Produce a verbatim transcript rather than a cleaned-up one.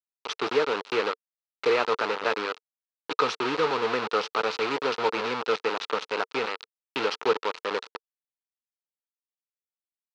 estudiado el cielo, creado calendarios y construido monumentos para seguir los movimientos de las constelaciones y los cuerpos celestes.